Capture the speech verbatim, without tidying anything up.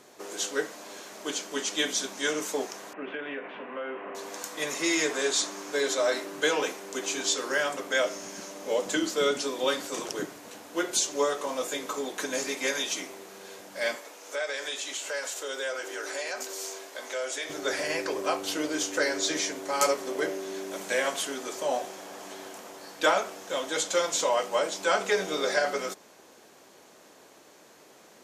this whip, which which gives it beautiful resilience and movement. In here, there's there's a belly which is around about or two thirds of the length of the whip. Whips work on a thing called kinetic energy, and that energy is transferred out of your hand and goes into the handle and up through this transition part of the whip and down through the thong. Don't, no, just turn sideways. Don't get into the habit of